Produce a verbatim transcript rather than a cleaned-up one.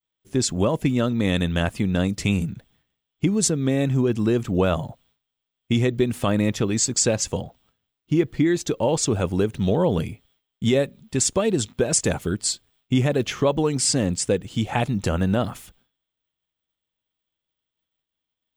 This wealthy young man in Matthew nineteen, he was a man who had lived well. He had been financially successful. He appears to also have lived morally. Yet, despite his best efforts, he had a troubling sense that he hadn't done enough.